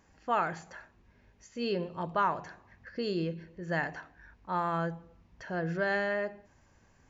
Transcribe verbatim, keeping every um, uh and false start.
first thing about he that attracts